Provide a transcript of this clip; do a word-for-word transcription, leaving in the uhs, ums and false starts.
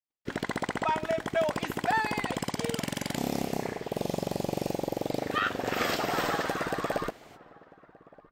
Bang Lemto is back!